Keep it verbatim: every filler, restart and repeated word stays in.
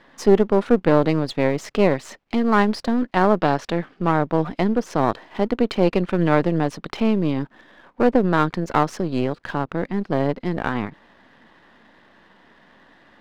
suitable for building was very scarce, and limestone, alabaster, marble, and basalt had to be taken from northern Mesopotamia, where the mountains also yield copper and lead and iron.